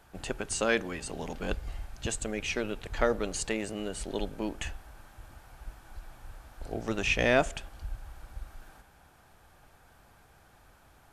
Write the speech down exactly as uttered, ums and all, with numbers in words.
Tip it sideways a little bit, just to make sure that the carbon stays in this little boot. Over the shaft.